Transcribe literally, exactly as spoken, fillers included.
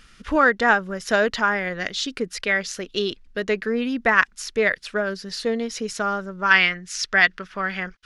The poor dove was so tired that she could scarcely eat, but the greedy bat's spirits rose as soon as he saw the viands spread before him.